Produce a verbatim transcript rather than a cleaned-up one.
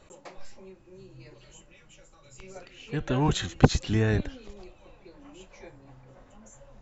это очень впечатляет